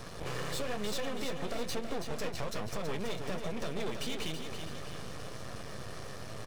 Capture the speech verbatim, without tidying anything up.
虽然您商用电不到一千度不在调整范围内，但国民党立委批评。